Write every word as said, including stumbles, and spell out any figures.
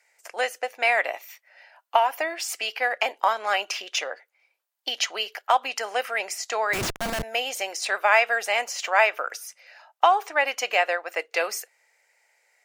Elizabeth Meredith, author, speaker, and online teacher. Each week, I'll be delivering stories from amazing survivors and strivers, all threaded together with a dose